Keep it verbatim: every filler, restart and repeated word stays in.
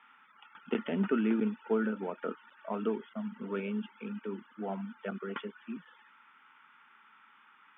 They tend to live in colder waters, although some range into warm temperature seas.